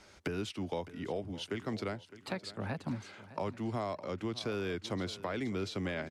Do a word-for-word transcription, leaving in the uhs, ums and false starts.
Badestuerock i Aarhus. Velkommen til dig. Tak skal du have, Thomas. Og du har, og du har taget Thomas Spejling med, som er